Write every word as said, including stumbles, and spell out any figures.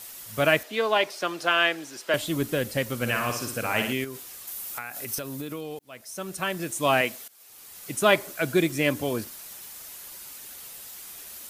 But I feel like sometimes, especially with the type of analysis that I do, uh, it's a little like sometimes it's like it's like a good example is